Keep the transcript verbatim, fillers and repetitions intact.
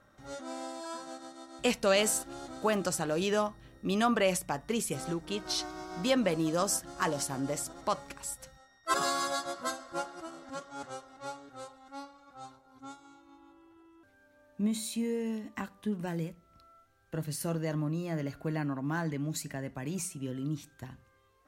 Esto es Cuentos al Oído. Mi nombre es Patricia Slukic. Bienvenidos a Los Andes Podcast. Monsieur Arthur Vallet, profesor de armonía de la Escuela Normal de Música de París y violinista,